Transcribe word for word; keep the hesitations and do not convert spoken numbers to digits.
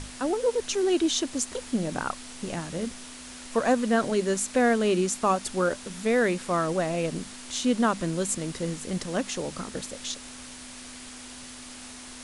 I wonder what your ladyship is thinking about," he added, for evidently this fair lady's thoughts were very far away, and she had not been listening to his intellectual conversation.